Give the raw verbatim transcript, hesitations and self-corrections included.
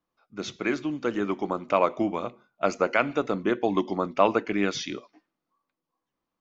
Després d'un taller documental a Cuba, es decanta també pel documental de creació.